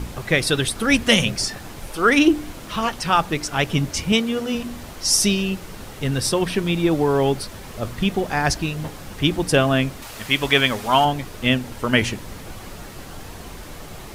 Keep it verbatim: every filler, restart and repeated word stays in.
Okay, so there's three things, three hot topics I continually see in the social media worlds of people asking, people telling, and people giving wrong information.